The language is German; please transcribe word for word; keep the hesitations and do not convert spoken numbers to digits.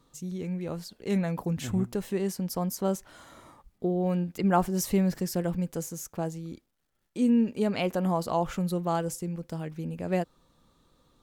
sie irgendwie aus irgendeinem Grund mhm. schuld dafür ist und sonst was. Und im Laufe des Films kriegst du halt auch mit, dass es quasi in ihrem Elternhaus auch schon so war, dass die Mutter halt weniger wert.